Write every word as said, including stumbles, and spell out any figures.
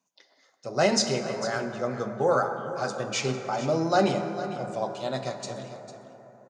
The landscape around Yungaburra has been shaped by millennia of volcanic activity.